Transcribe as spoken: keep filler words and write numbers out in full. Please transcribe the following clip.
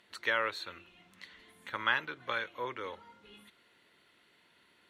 garrison, commanded by Odo.